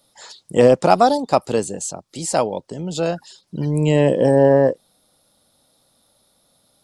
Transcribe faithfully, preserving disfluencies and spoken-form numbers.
Prawa ręka prezesa pisał o tym, że